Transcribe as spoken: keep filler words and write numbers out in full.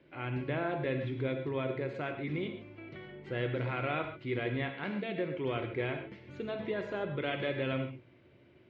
Anda dan juga keluarga saat ini? Saya berharap kiranya Anda dan keluarga senantiasa berada dalam